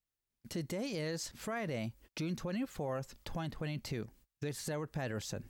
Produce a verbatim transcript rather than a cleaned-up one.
Today is Friday, June twenty-fourth, twenty twenty-two. This is Edward Patterson.